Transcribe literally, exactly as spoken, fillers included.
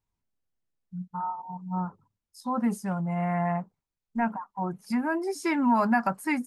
ああ、そうですよね。なんかこう、自分自身もなんかつい